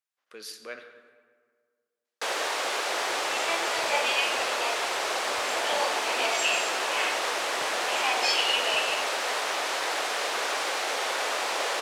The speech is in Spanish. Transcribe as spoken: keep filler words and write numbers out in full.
Pues bueno.